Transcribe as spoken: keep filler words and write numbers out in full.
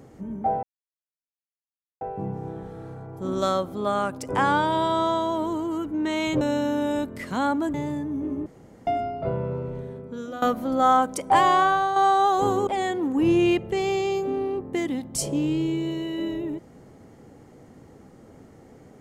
Love locked out may never come again. Love locked out and weeping bitter tears.